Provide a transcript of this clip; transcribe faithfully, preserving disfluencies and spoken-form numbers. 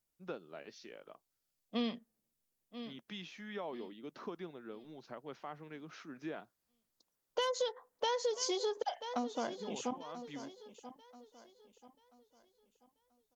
等来写的。嗯嗯，你必须要有一个特定的人物才会发生这个事件。但是但是其实在，哦 ，sorry， 你说，比如，